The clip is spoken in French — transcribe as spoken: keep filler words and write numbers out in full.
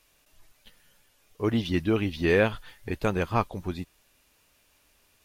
Olivier Derivière est un des rares compositeurs